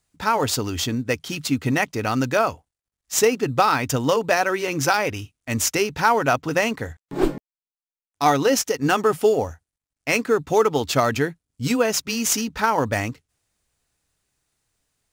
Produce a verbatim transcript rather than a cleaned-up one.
power solution that keeps you connected on the go. Say goodbye to low battery anxiety and stay powered up with Anker. Our list at number four. Anker Portable Charger U S B C Power Bank.